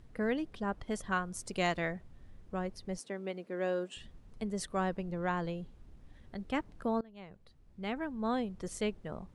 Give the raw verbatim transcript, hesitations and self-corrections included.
Curly clapped his hands together, writes Mister Minnigerode in describing the rally, and kept calling out, "Never mind the signal."